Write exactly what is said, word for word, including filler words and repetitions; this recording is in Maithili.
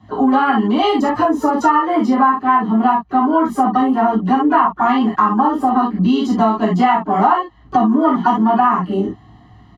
उड़ान में जखन शौचालय जेबा काल हमरा कमोड से बहि रहल गंदा पानी आ मल सबक बीच द क जाय पड़ल त मोन हदमदा गेल।